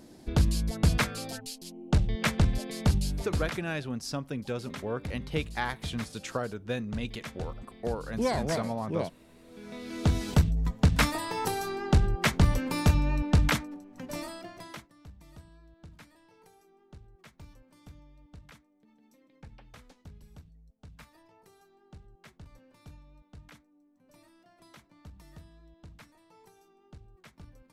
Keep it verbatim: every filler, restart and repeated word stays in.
To recognize when something doesn't work and take actions to try to then make it work, or and, yeah, and right. some along yeah. those.